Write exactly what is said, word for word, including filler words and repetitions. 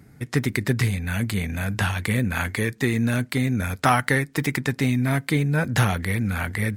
Titikitadina gina, dage, nage, tina, gina, take, titikitatina, gina, dage, nage,